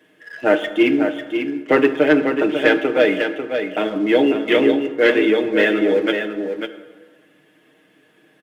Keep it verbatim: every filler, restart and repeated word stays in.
Haar scheme, haar scheme, for the trend, for the center way, center way, um, young, young, very young men and women.